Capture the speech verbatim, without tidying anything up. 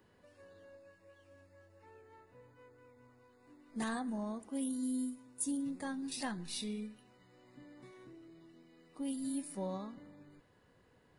南无皈依金刚上师。皈依佛，